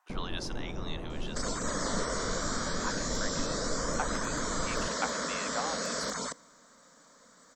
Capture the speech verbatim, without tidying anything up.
It's really just an alien who was just. I can freaking. I can. I can be a god.